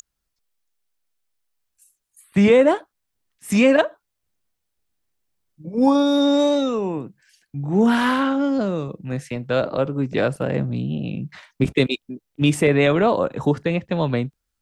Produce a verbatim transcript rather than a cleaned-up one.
¿Sí era? ¿Sí era? ¡Wow! ¡Wow! Me siento orgulloso de mí. Viste, mi, mi cerebro justo en este momento